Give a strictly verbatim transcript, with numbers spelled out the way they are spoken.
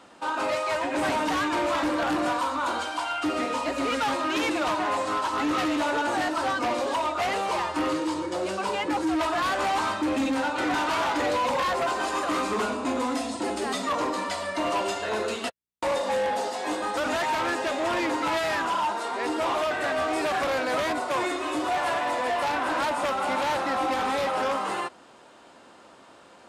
Perché un paesano un astronoma che scriva un libro acerca di los corazones, sus vivencias, y por qué no celebrarlo y festejarlo perfectamente, muy bien. Estoy sorprendido por el evento de tan altos pilates que han hecho.